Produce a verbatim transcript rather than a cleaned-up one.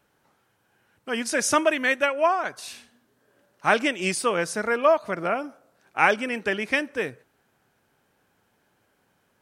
No, you'd say somebody made that watch. Alguien hizo ese reloj, ¿verdad? Alguien inteligente.